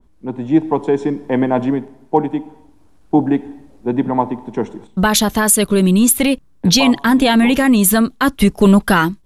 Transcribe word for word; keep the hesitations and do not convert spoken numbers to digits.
në të gjithë procesin e menaxhimit politik, publik dhe diplomatik të çështjes. Basha tha se kryeministri gjen anti-amerikanizëm aty ku nuk ka.